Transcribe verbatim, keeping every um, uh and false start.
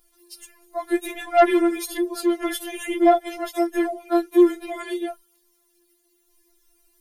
Aunque tiene un horario de distribución, nuestra realidad es bastante abundante dentro de ella.